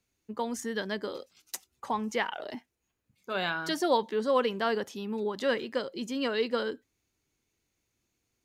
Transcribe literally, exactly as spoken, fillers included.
公司的那个框架了、欸、对啊，就是我比如说我领到一个题目，我就有一个已经有一个